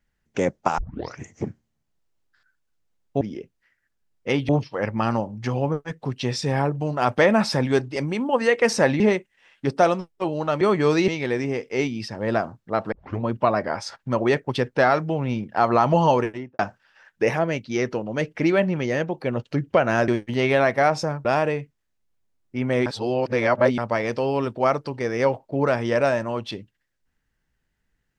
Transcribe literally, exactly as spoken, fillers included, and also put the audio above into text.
Qué padre. Oye, ey, uf, hermano, yo me escuché ese álbum, apenas salió, el, di- el mismo día que salió, dije- yo estaba hablando con un amigo, yo dije, que le dije, hey, Isabela, la play, me voy para la casa, me voy a escuchar este álbum y hablamos ahorita, déjame quieto, no me escribas ni me llames porque no estoy para nada. Yo llegué a la casa, claro, y me pasó, apagué todo el cuarto, quedé a oscuras y ya era de noche.